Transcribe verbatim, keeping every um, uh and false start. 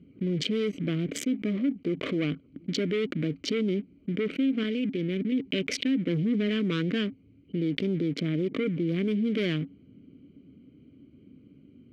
मुझे इस बात से बहुत दुख हुआ जब एक बच्चे ने बुफे वाले डिनर में एक्स्ट्रा दही वड़ा मांगा, लेकिन बेचारे को दिया नहीं गया।